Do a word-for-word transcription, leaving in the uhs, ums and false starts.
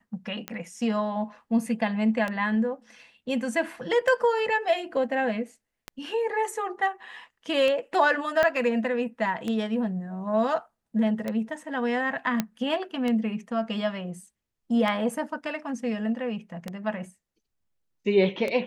¿ok? Creció musicalmente hablando. Y entonces fu- le tocó ir a México otra vez. Y resulta que todo el mundo la quería entrevistar. Y ella dijo, no, la entrevista se la voy a dar a aquel que me entrevistó aquella vez. Y a ese fue que le consiguió la entrevista. ¿Qué te parece? Sí, es que es